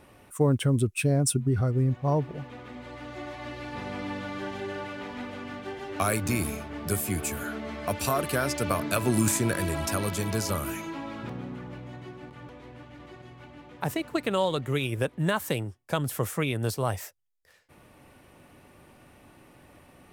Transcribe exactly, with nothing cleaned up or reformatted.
for in terms of chance would be highly improbable. I D, The Future, a podcast about evolution and intelligent design. I think we can all agree that nothing comes for free in this life.